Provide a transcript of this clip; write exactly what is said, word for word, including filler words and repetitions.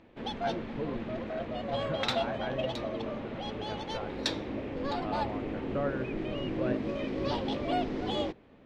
I would totally do that. I, I think it's a starter, but